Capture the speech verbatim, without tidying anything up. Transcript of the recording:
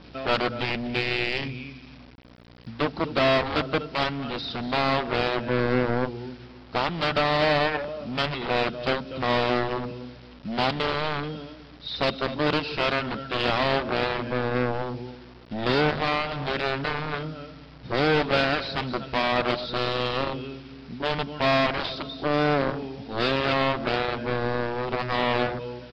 ਕਰ ਦੀਨੇ ਦੁਖ ਦਾਪਤ ਪੰਜ ਸਮਾਵੇ ਵੋ ਕਾਨੜਾ ਮਹਿਲਾ ਚੌਥਾ ਮਨ ਸਤਿਗੁਰ ਸ਼ਰਨ ਧਿਆਵੇ ਵੋ ਲੋਹਾ ਨਿਰਣ ਹੋਵੇ ਸੰਗ ਪਾਰਸ ਗੁਣ ਪਾਰਸ ਕੋ ਹੋਇਆ ਵੈ